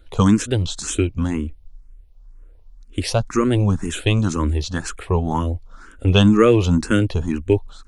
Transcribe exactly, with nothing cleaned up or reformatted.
Coincidence to suit me. He sat drumming with his fingers on his desk for a while, and then rose and turned to his books.